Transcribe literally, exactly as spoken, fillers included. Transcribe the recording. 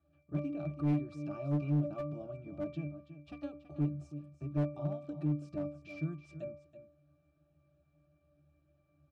Ready to upgrade your style game without blowing your budget? Check out Quince. They've got all the good stuff, shirts and...